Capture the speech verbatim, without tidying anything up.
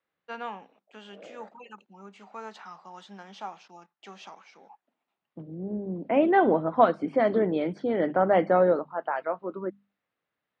在那种就是聚会的朋友聚会的场合，我是能少说就少说。嗯，哎，那我很好奇，现在就是年轻人当代交友的话，打招呼都会